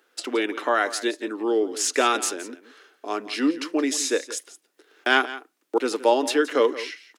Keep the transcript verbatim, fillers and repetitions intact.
passed away in a car accident in rural Wisconsin on June twenty-sixth. Matt worked as a volunteer coach